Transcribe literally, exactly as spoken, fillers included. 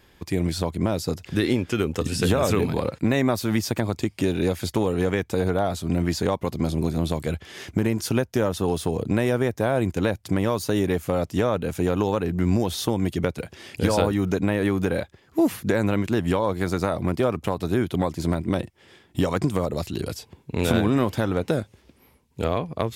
gått igenom vissa saker med. Så att det är inte dumt att vi säger det bara. Nej, men alltså vissa kanske tycker, jag förstår, jag vet hur det är så när vissa jag har pratat med som går igenom saker. Men det är inte så lätt att göra så och så. Nej, jag vet det är inte lätt, men jag säger det för att göra det, för jag lovar dig, du mår så mycket bättre. Jag gjorde, när jag gjorde det, uff, det ändrade mitt liv. Jag kan säga så här, om inte jag hade pratat ut om allt som hänt mig, jag vet inte vad jag hade varit i livet. Nej. Förmodligen åt helvete. Ja,